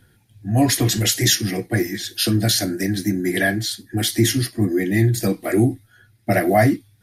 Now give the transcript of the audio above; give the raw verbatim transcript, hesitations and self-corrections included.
Molts dels mestissos al país són descendents d'immigrants mestissos provinents del Perú, Paraguai.